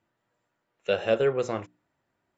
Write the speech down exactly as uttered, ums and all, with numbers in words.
The heather was on fire.